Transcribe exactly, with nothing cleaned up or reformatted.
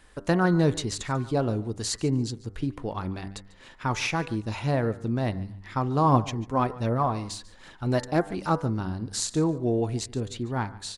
But then I noticed how yellow were the skins of the people I met, how shaggy the hair of the men, how large and bright their eyes, and that every other man still wore his dirty rags.